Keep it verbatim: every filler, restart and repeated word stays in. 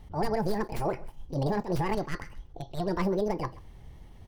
Hola, buenos días, hola, Raúl. Bienvenidos a nuestra emisora Radio Papa. Espero que lo pasen muy bien durante la...